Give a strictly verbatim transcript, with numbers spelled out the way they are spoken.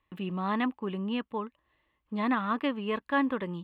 വിമാനം കുലുങ്ങിയപ്പോൾ ഞാൻ ആകെ വിയർക്കാൻ തുടങ്ങി.